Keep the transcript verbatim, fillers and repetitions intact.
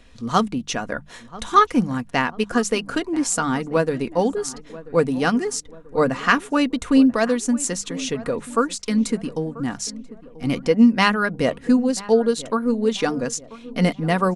loved each other, talking like that because they couldn't decide whether the oldest or the youngest or the halfway between brothers and sisters should go first into the old nest. And it didn't matter a bit who was oldest or who was youngest, and it never